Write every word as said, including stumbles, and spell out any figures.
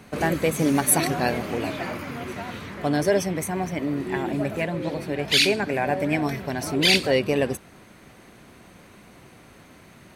Lo importante es el masaje cardiovascular. Cuando nosotros empezamos en, a investigar un poco sobre este tema, que la verdad teníamos desconocimiento de qué es lo que